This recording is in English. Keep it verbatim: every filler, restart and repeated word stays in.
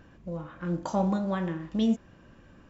!wah! uncommon one ah means